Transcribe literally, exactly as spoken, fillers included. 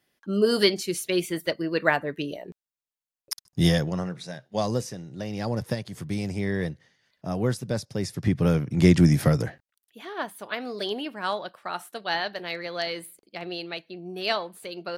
move into spaces that we would rather be in. Yeah, one hundred percent. Well, listen, Lainey, I want to thank you for being here. And uh, where's the best place for people to engage with you further? Yeah, so I'm Lainey Rowell across the web. And I realize, I mean, Mike, you nailed saying both